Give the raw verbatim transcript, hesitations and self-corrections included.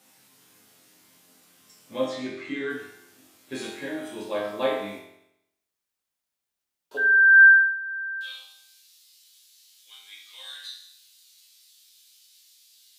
Once he appeared, his appearance was like lightning.